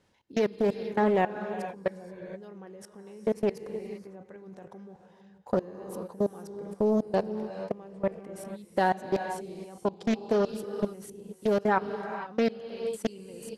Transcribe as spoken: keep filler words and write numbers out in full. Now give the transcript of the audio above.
y empiezan a hablar conversaciones normales con ellos y después les empieza a preguntar como cosas así como más profundas, más fuertecitas y así a poquitos, y, o sea, sí les